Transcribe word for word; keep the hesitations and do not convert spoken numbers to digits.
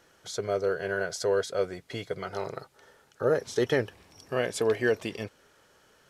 some other internet source of the peak of Mount Helena. Alright, stay tuned. Alright, so we're here at the